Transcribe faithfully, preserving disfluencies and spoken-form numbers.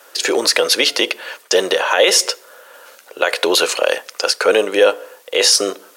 Ist für uns ganz wichtig, denn der heißt laktosefrei. Das können wir essen